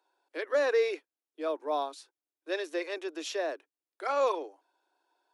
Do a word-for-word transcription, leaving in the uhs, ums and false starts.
"Get ready," yelled Ross. Then as they entered the shed, "Go!"